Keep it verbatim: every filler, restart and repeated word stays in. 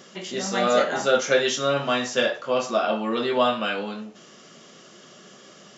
it's a it's a traditional mindset cause like I would really want my own